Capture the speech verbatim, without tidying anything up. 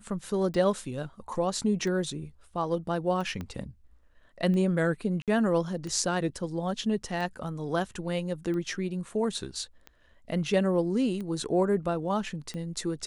from Philadelphia across New Jersey, followed by Washington, and the American general had decided to launch an attack on the left wing of the retreating forces, and General Lee was ordered by Washington to attack